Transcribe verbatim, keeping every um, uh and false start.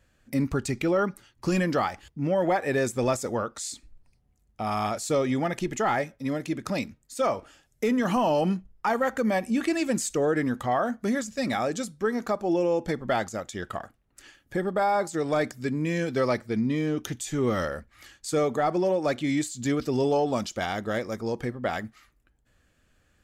In particular, clean and dry. The more wet it is, the less it works. Uh, so you want to keep it dry and you want to keep it clean. So in your home, I recommend, you can even store it in your car. But here's the thing, Allie, just bring a couple little paper bags out to your car. Paper bags are like the new, they're like the new couture. So grab a little, like you used to do with the little old lunch bag, right? Like a little paper bag.